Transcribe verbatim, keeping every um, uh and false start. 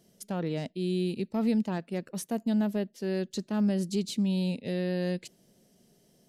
historię. I, i powiem tak, jak ostatnio nawet y, czytamy z dziećmi y,